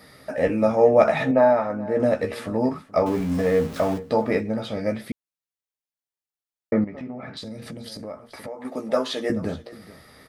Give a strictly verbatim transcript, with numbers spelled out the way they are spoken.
اللي هو احنا عندنا الفلور او ال- او الطابق اللي انا شغال فيه ميتين واحد شغال في نفس الوقت، فهو بيكون دوشه جدا.